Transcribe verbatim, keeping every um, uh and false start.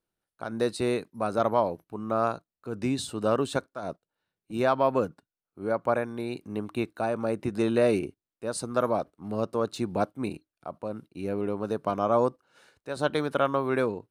कांद्याचे बाजारभाव पुन्हा कधी सुधारू शकतात याबाबत व्यापाऱ्यांनी नेमकी काय माहिती दिलेली आहे त्या संदर्भात महत्त्वाची बातमी आपण या व्हिडिओमध्ये पाहणार आहोत। त्यासाठी मित्रांनो व्हिडिओ